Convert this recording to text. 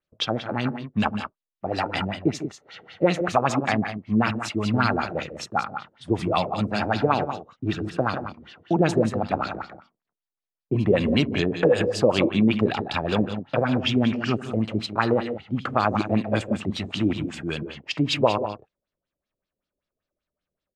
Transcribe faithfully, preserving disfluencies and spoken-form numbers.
Nein, weil er einer ist. Er ist quasi ein nationaler Weltstar, so wie auch unser Jauch, ihre Farben oder Senderberater. In der Nippel, äh, sorry, Nickelabteilung rangieren schlussendlich alle, die quasi ein öffentliches Leben führen. Stichwort